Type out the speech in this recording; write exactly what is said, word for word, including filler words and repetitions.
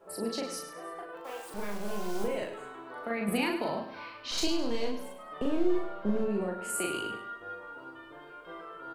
which express the place where we live. For example, she lives in New York City.